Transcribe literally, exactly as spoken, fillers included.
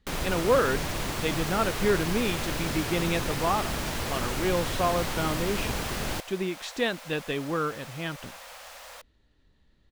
In a word, they did not appear to me to be beginning at the bottom, on a real solid foundation, to the extent that they were at Hampton.